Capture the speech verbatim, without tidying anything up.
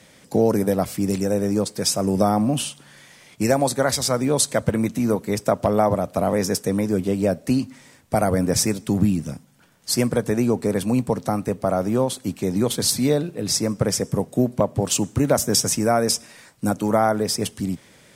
Y de la fidelidad de Dios te saludamos y damos gracias a Dios que ha permitido que esta palabra a través de este medio llegue a ti para bendecir tu vida. Siempre te digo que eres muy importante para Dios y que Dios es fiel. Él siempre se preocupa por suplir las necesidades naturales y espirituales.